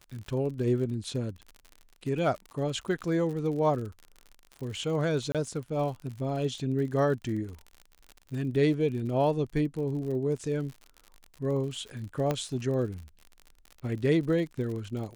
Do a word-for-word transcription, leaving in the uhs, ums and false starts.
and told David and said, "Get up, cross quickly over the water, for so has Ahithophel advised in regard to you." Then David and all the people who were with him rose and crossed the Jordan. By daybreak there was not